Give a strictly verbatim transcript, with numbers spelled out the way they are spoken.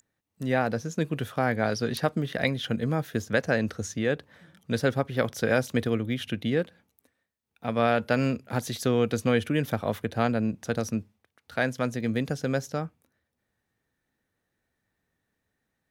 Ja, das ist eine gute Frage. Also, ich habe mich eigentlich schon immer fürs Wetter interessiert und deshalb habe ich auch zuerst Meteorologie studiert. Aber dann hat sich so das neue Studienfach aufgetan, dann zwanzig dreiundzwanzig im Wintersemester.